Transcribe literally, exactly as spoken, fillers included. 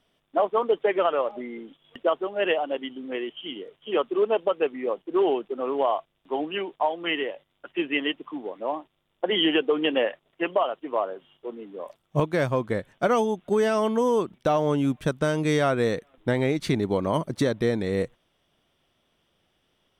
နောက်ဆုံးတစ်ချက်ကတော့ဒီကြောက်ဆုံးခဲ့တဲ့ N L D လူငယ်တွေရှိတယ်ရှိတော့သူတို့နဲ့ပတ်သက်ပြီးတော့သူတို့ကိုကျွန်တော်တို့ကဂုဏ်ပြုအောင်းမေးတဲ့အစီအစဉ်လေးတစ်ခုပေါ့နော်အဲ့ဒီရည်ရွယ်သုံးချက်နဲ့ကျင်းပတာဖြစ်ပါတယ်ကိုနေကျော်ဟုတ်ကဲ့ဟုတ်ကဲ့အဲ့တော့ကိုရန်အောင်တို့တာဝန်ယူဖြတ်တန်းခဲ့ရတဲ့နိုင်ငံရေးအခြေအနေပေါ့နော်အကျက်တဲနဲ့